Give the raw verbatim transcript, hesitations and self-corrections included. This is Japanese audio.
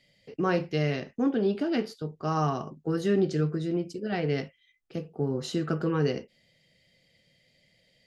巻いて、本当ににかげつとかごじゅうにち、ろくじゅうにちぐらいで結構収穫まで